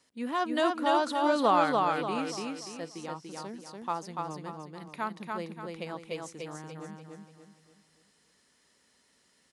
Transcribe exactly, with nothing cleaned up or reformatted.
You have you no have cause, no cause for alarm, alarm ladies, ladies, said the officer, officer pausing a moment, moment and contemplating the pale faces around him.